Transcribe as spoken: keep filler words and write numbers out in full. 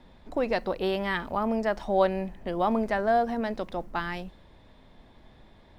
คุยกับตัวเองอะว่ามึงจะทนหรือว่ามึงจะเลิกให้มันจบๆไป